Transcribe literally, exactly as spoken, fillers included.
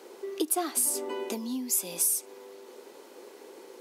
It's us, the Muses.